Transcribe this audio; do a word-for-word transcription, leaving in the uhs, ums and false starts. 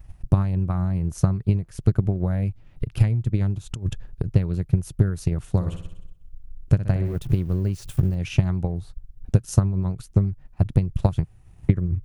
By and by, in some inexplicable way, it came to be understood that there was a conspiracy afloat, that they were to be released from their shambles, that some amongst them had been plotting freedom.